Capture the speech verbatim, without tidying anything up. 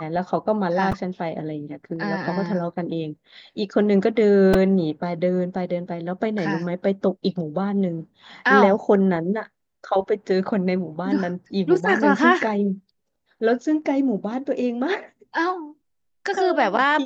แล้วเขาก็มาลากฉันค่ะไปอะไรอย่างเงี้ยคืออ่าอ่าแล้วเขาก็ทะเลาะกันเองอีกคนหนึ่งก็เดินหนีไปเดินไปเดินไปแล้วไปไหนรู้ไหมค่ะไปตกอีกหมู่บ้านหนึ่งอ้าวแล้วคนนั้นน่ะเขาไปเจอคนในหมู่บ้านรู้นั้นอีกหรู้มู่บ้านหนึ่จักเหรอคะงซึ่งไกลแล้วซึ่งไกลหมู่บ้านตัวเองมาก อ้าวก็ เธอคือแบบว่าอี